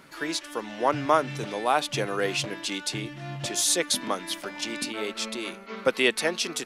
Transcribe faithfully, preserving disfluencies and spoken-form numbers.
Increased from one month in the last generation of G T to six months for G T H D. But the attention to